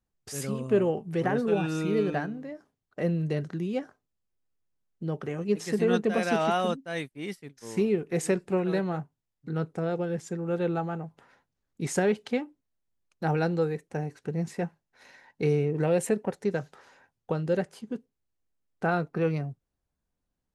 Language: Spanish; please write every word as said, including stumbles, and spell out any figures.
Sí, Pero pero ver por eso algo así de el... grande en el día, no creo que el Es que si no cerebro te está pase grabado efecto. está difícil, po. Sí, es el Esa es la cuestión. problema. No estaba con el celular en la mano. ¿Y sabes qué? Hablando de estas experiencias, eh, la voy a hacer cortita. Cuando era chico, estaba creo que en